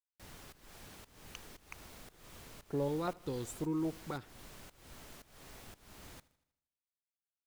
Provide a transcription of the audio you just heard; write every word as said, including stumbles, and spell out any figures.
Klolwato surulukba.